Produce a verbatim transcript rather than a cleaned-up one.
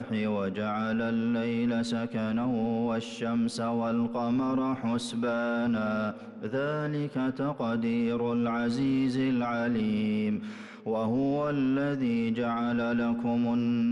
وجعل الليل سكنا والشمس والقمر حسبانا ذلك تقدير العزيز العليم وهو الذي جعل لكم